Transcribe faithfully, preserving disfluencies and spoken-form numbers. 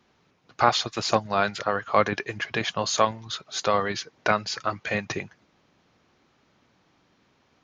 The paths of the songlines are recorded in traditional songs, stories, dance and painting.